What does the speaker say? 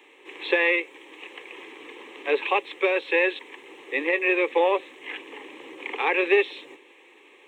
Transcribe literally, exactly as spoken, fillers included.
Say, as Hotspur says in Henry the Fourth, out of this